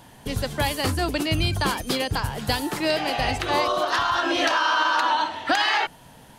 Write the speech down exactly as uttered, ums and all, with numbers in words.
Dia surprise lah. So benda ni tak, Mira tak jangka, Mira tak expect.